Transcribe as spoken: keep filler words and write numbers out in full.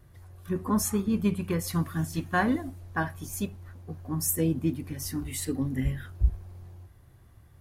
Le conseiller d'éducation principal participe au conseil d'éducation du secondaire.